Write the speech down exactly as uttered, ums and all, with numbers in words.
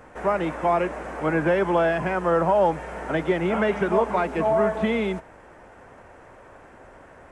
Front, he caught it when he was able to hammer it home. And again, he makes it look like it's routine.